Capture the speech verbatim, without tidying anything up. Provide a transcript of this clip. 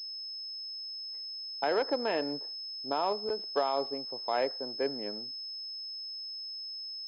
I recommend mouseless browsing for Firefox and Vimium.